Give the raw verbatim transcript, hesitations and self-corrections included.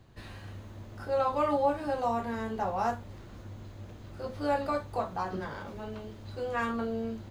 คือเราก็รู้ว่าเธอรอนานแต่ว่าคือเพื่อนก็กดดันอ่ะมันคืองานมัน